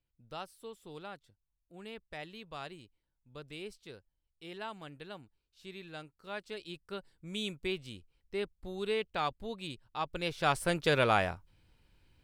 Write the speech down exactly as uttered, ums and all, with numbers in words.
दस सौ सोलां च, उ'नें पैह्‌ली बारी बदेस च एलामंडलम, श्रीलंका च इक म्हीम भेजी ते पूरे टापू गी अपने शासन च रलाया।